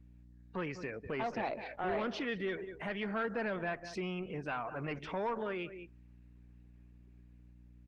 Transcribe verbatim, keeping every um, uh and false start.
Please do, please okay. do. All we right. want you to do, have you heard that a vaccine is out? And they've totally